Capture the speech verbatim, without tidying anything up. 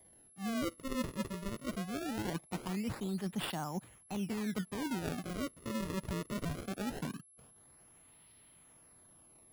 behind the scenes of the show and being the baby of the